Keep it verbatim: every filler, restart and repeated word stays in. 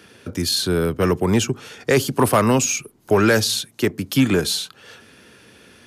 της Πελοποννήσου έχει προφανώς πολλές και ποικίλες